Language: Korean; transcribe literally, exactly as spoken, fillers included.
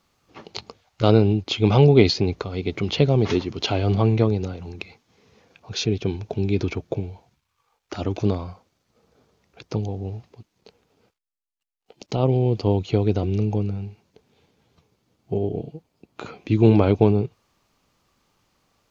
나는 지금 한국에 있으니까 이게 좀 체감이 되지. 뭐 자연 환경이나 이런 게 확실히 좀 공기도 좋고 다르구나 그랬던 거고. 뭐 따로 더 기억에 남는 거는 뭐 그 미국 말고는